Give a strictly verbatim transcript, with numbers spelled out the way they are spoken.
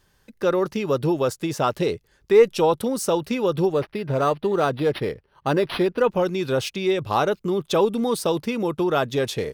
એક કરોડથી વધુ વસ્તી સાથે, તે ચોથું સૌથી વધુ વસ્તી ધરાવતું રાજ્ય છે અને ક્ષેત્રફળની દૃષ્ટિએ ભારતનું ચૌદમું સૌથી મોટું રાજ્ય છે.